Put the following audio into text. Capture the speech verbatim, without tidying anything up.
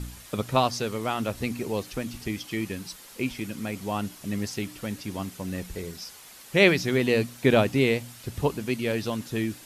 of a class of around, I think it was, twenty-two students. Each student made one and then received twenty-one from their peers. Here it's a really a good idea to put the videos onto